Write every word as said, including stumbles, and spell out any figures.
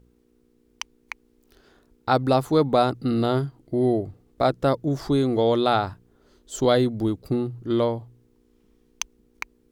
Ablafue ba nna wo pata ufue ngola swai buekun lo.